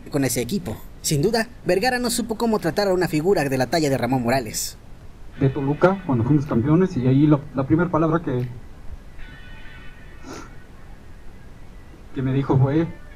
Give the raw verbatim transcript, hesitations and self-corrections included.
con ese equipo. Sin duda, Vergara no supo cómo tratar a una figura de la talla de Ramón Morales. De Toluca, cuando fuimos campeones, y ahí lo, la primera palabra que, que me dijo fue: